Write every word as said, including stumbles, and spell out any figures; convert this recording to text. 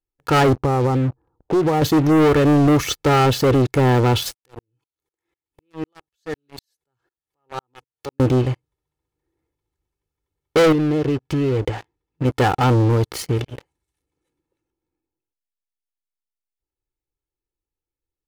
kaipaavan kuvasi vuoren mustaa selkää vasten, niin lapsellista palaamattomille. Ei meri tiedä, mitä annoit sille.